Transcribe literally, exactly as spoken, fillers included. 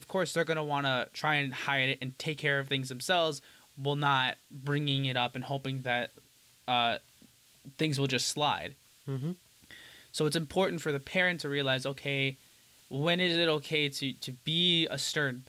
of course, they're going to want to try and hide it and take care of things themselves, while not bringing it up and hoping that uh, things will just slide. Mm-hmm. So it's important for the parent to realize, okay, when is it okay to, to be a stern